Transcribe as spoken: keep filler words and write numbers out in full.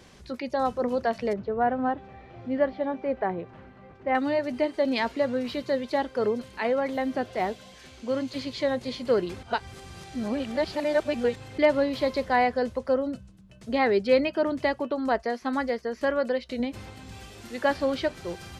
चुकीचा वापर होत असल्याचे वारंवार निदर्शनास येत आहे. त्यामुळे विद्यार्थ्यांनी आपल्या भविष्याचा विचार करून आईवडिलांचा त्याग, गुरूंची शिक्षणाची शिदोरी, आपल्या भविष्याचे कायाकल्प करून घ्यावे, जेणेकरून त्या कुटुंबाचा, समाजाचा सर्व दृष्टीने विकास होऊ शकतो.